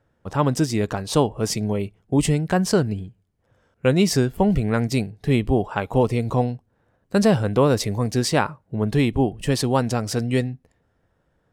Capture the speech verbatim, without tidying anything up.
他们自己的感受和行为无权干涉你。人一时风平浪静，退一步海阔天空，但在很多的情况之下，我们退一步却是万丈深渊。